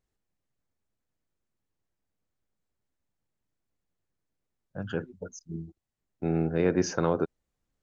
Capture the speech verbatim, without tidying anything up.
آخر ثلاث سنين. مم، هي دي السنوات